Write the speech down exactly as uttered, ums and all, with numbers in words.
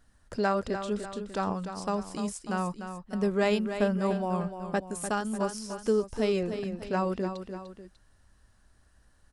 Cloud had drifted down southeast now, and the rain fell no more, but the sun was still pale and clouded.